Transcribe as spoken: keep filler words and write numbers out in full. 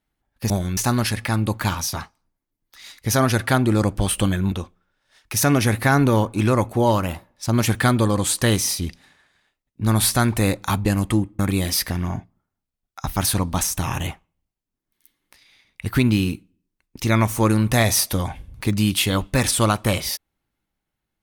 che stanno cercando casa, che stanno cercando il loro posto nel mondo, che stanno cercando il loro cuore, stanno cercando loro stessi, nonostante abbiano tutto, non riescano a farselo bastare. E quindi tirano fuori un testo che dice: ho perso la testa.